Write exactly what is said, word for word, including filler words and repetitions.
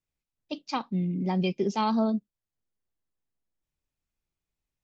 thích chọn làm việc tự do hơn.